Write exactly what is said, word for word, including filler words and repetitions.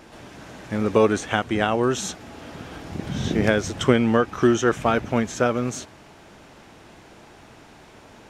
And the boat is Happy Hours. She has a twin Merc Cruiser five point sevens.